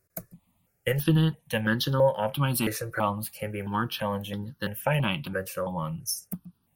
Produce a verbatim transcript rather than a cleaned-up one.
Infinite-dimensional optimization problems can be more challenging than finite-dimensional ones.